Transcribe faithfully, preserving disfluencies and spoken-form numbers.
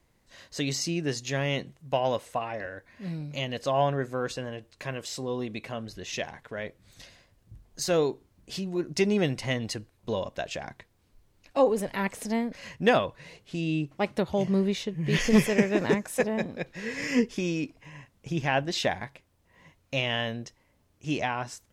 So you see this giant ball of fire, mm. and it's all in reverse, and then it kind of slowly becomes the shack, right? So he w- didn't even intend to blow up that shack. Oh, it was an accident? No, he... Like the whole movie should be considered an accident? He he had the shack, and he asked